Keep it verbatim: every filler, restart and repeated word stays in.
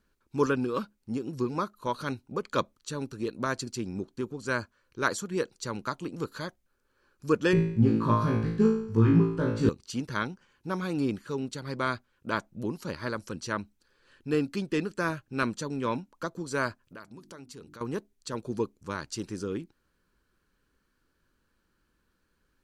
Một lần nữa, những vướng mắc khó khăn, bất cập trong thực hiện ba chương trình mục tiêu quốc gia lại xuất hiện trong các lĩnh vực khác. Vượt lên những khó khăn thách thức với mức tăng trưởng chín tháng năm hai nghìn không trăm hai mươi ba đạt bốn phẩy hai mươi lăm phần trăm. Nền kinh tế nước ta nằm trong nhóm các quốc gia đạt mức tăng trưởng cao nhất trong khu vực và trên thế giới.